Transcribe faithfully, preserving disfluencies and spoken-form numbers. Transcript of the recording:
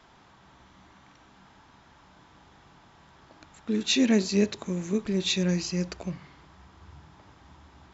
включи розетку выключи розетку